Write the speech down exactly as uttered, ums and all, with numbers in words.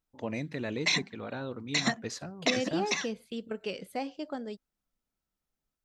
componente de la leche que lo hará dormir más pesado, Creería quizás. que sí, porque sabes que cuando